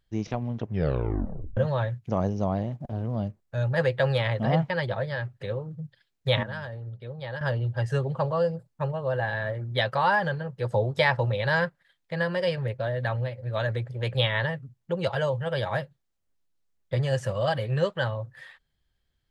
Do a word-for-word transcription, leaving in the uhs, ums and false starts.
gì trong trong Đúng rồi. giỏi giỏi ấy. Ờ, đúng rồi. Ờ, mấy việc trong nhà thì thấy Đó. khá là giỏi nha, kiểu Ừ. nhà nó hồi- kiểu nhà nó hồi hồi xưa cũng không có không có gọi là giàu có á, nên nó kiểu phụ cha phụ mẹ nó, cái nó mấy cái việc gọi là đồng gọi là việc việc nhà nó đúng giỏi luôn, rất là giỏi, kiểu như sửa điện nước nào